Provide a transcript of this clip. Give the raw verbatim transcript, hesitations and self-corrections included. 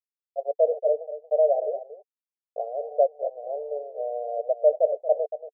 فمثلا انت لازم تتفرج عليه وعندك يا معلم لقيت الخمس